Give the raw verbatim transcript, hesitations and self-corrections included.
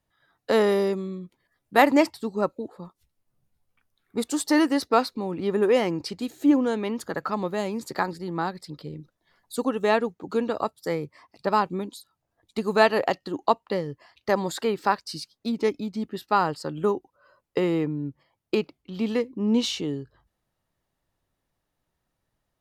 Øhm, hvad er det næste, du kunne have brug for? Hvis du stillede det spørgsmål i evalueringen til de fire hundrede mennesker, der kommer hver eneste gang til din marketingcamp, så kunne det være, at du begyndte at opdage, at der var et mønster. Det kunne være, at du opdagede, der måske faktisk i de, i de besparelser lå øhm, et lille nichet